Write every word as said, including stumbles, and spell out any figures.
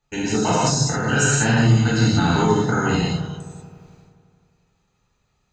Безопасность, прогресс — это необходимая роль управления.